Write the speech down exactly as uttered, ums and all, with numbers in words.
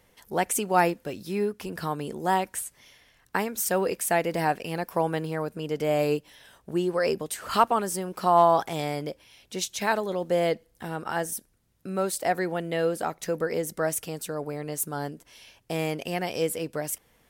Lexi White, but you can call me Lex. I am so excited to have Anna Krollman here with me today. We were able to hop on a Zoom call and just chat a little bit. Um, as most everyone knows, October is Breast Cancer Awareness Month, and Anna is a breast